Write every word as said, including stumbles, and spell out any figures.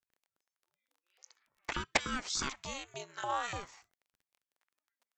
Припев Сергей Минаев.